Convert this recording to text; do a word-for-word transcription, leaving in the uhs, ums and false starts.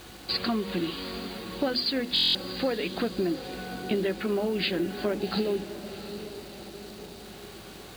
company while searching for the equipment in their promotion for ecology.